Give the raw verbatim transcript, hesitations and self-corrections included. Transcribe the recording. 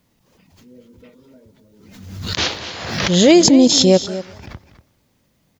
жизнь мехек